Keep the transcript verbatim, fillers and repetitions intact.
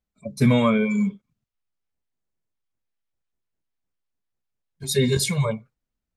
Forcément, euh, socialisation, ouais.